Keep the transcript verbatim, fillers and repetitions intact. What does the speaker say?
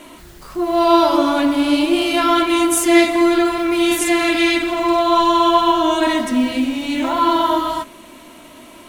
Coniam in seculum misericordia.